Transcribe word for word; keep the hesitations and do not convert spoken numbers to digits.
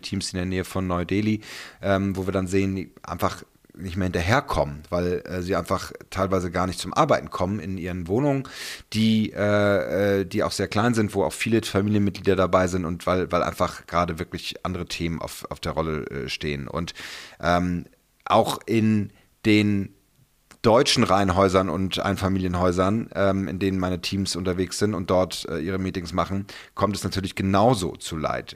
Teams in der Nähe von Neu-Delhi, ähm, wo wir dann sehen, die einfach nicht mehr hinterherkommen, weil äh, sie einfach teilweise gar nicht zum Arbeiten kommen in ihren Wohnungen, die äh, die auch sehr klein sind, wo auch viele Familienmitglieder dabei sind und weil weil einfach gerade wirklich andere Themen auf auf der Rolle äh, stehen. Und ähm, auch in den deutschen Reihenhäusern und Einfamilienhäusern, ähm, in denen meine Teams unterwegs sind und dort äh, ihre Meetings machen, kommt es natürlich genauso zu Leid.